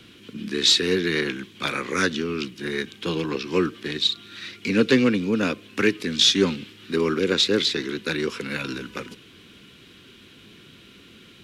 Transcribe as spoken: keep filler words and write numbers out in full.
de ser el pararrayos de todos los golpes, y no tengo ninguna pretensión de volver a ser secretario general del partido.